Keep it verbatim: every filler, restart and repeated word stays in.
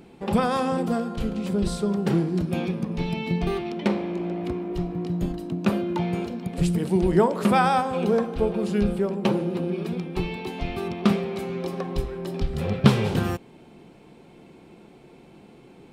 Pana, ty dziś wesoły, wyśpiewują chwałę Bogu żywioły.